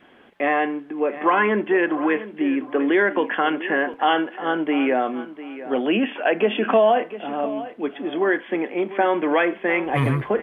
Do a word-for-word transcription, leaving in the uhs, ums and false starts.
And what Brian did with the, the lyrical content on, on the um, release, I guess you call it, um, which is where it's singing, ain't found the right thing. Mm-hmm. I can put